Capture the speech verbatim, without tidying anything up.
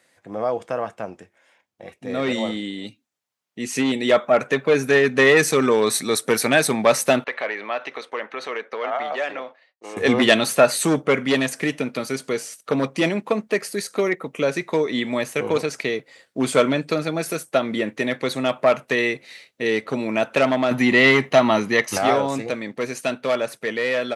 que me va a gustar bastante. Este, No, pero bueno. y, y sí, y aparte pues de, de eso, los, los personajes son bastante carismáticos, por ejemplo, sobre todo el Ah, sí. villano. El Ujú. villano está súper bien escrito, entonces pues como tiene un contexto histórico clásico y muestra Ujú. cosas que usualmente no se muestran, también tiene pues una parte eh, como una trama más directa, más de Claro, acción, sí. también pues están todas las peleas,